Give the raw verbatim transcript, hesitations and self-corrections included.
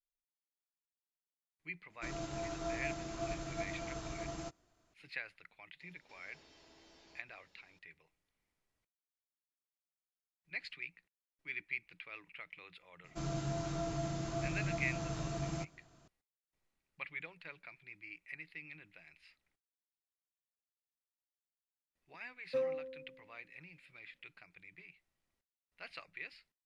We provide only the bare minimum information required, such as the quantity required and our timetable. Next week, we repeat the twelve truckloads order, and then again the following week. But we don't tell Company B anything in advance. Why are we so reluctant to provide any information to Company B? That's obvious.